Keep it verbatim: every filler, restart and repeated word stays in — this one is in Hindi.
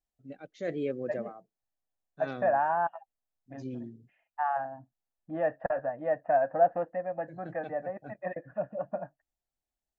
अपने अक्षर ही है वो जवाब। हाँ। अक्षरा। जी। बिल्कुल। हाँ। ये अच्छा था, ये अच्छा था, थोड़ा सोचने पे मजबूर कर दिया था इसने मेरे को।